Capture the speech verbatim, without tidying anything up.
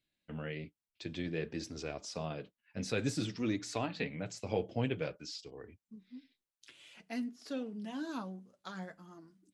memory to do their business outside. And so this is really exciting. That's the whole point about this story. Mm-hmm. And so now our um,